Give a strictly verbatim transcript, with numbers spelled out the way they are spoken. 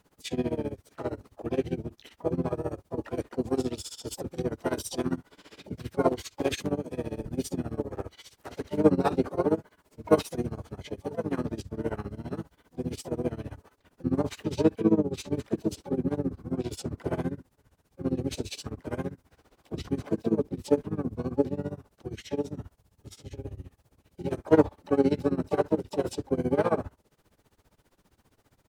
че така, колеги от предходната по-кратка възраст са стъпили на тази сцена и при това успешно е наистина много радост. А такива млади хора доста има в нашия филм, няма да изборяваме имена, да не изставяме някой. Но общо взето усмивката според мен може да съм краен, но не мисля, че съм краен. Усмивката от лицето на българина поизчезна, за съжаление. И ако той идва на театър, тя се появява.